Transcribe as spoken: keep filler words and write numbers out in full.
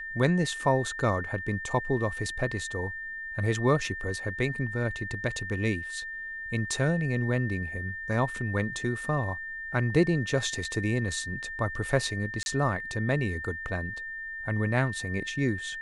When this false god had been toppled off his pedestal, and his worshippers had been converted to better beliefs, in turning and rending him they often went too far, and did injustice to the innocent by professing a dislike to many a good plant, and renouncing its use.